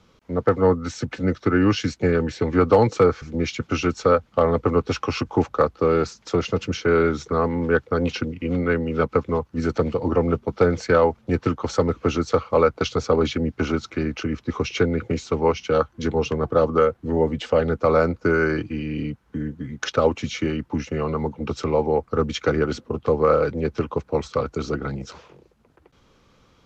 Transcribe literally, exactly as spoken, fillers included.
Na pewno dyscypliny, które już istnieją i są wiodące w mieście Pyrzyce, ale na pewno też koszykówka. To jest coś, na czym się znam jak na niczym innym i na pewno widzę tam ogromny potencjał, nie tylko w samych Pyrzycach, ale też na całej ziemi pyrzyckiej, czyli w tych ościennych miejscowościach, gdzie można naprawdę wyłowić fajne talenty i, i, i kształcić je i później one mogą docelowo robić kariery sportowe nie tylko w Polsce, ale też za granicą.